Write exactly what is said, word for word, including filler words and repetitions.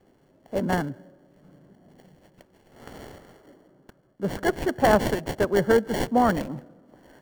Amen. The scripture passage that we heard this morning